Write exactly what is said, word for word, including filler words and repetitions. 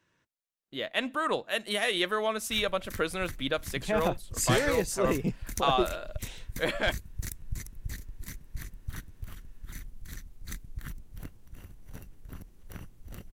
Yeah, and brutal. And yeah, you ever want to see a bunch of prisoners beat up six-year-olds? Yeah, seriously. Uh,